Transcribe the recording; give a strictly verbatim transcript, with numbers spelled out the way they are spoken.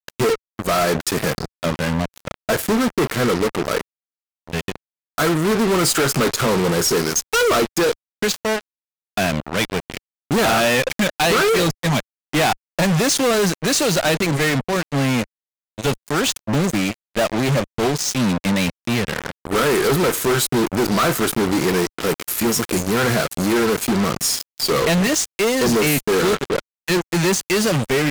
vibe to him. Oh, very much. I feel like they kind of look alike. I really want to stress my tone when I say this. I liked it. Christopher, I'm right with you. Yeah, I, I right? feel the same way. Yeah, and this was, this was, I think, very importantly, the first movie that we have both seen in a theater. Right, it was my first movie. This is my first movie in a, like, feels like a year and a half, year and a few months. So, and this is a good, it, this is a very